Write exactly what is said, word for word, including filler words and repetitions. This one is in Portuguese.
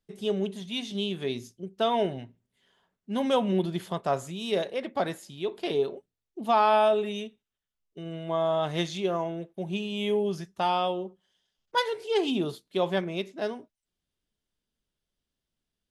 tinha muitos desníveis. Então, no meu mundo de fantasia, ele parecia o quê? Um vale, uma região com rios e tal. Mas não tinha rios, porque obviamente, né, não,